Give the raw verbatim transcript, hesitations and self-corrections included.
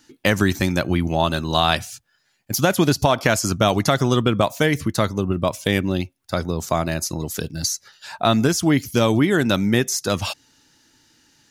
everything that we want in life. And so that's what this podcast is about. We talk a little bit about faith. We talk a little bit about family. We talk a little finance and a little fitness. Um, this week, though, we are in the midst of